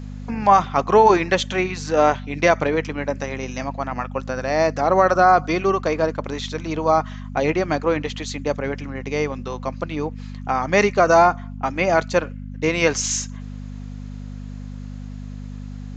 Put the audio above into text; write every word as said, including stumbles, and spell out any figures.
Agro industries India private limited ಅಂತ ಹೇಳಿ ಇಲ್ಲಿ ನೇಮಕವನ್ನು ಮಾಡ್ಕೊಳ್ತಾ ಇದ್ದಾರೆ. ಧಾರವಾಡದ ಬೇಲೂರು ಕೈಗಾರಿಕಾ ಪ್ರದೇಶದಲ್ಲಿ ಇರುವ A D M agro industries India private ಲಿಮಿಟೆಡ್ಗೆ ಒಂದು ಕಂಪನಿಯು ಅಮೆರಿಕಾದ ಮೇ ಆರ್ಚರ್ ಡೇನಿಯಲ್ಸ್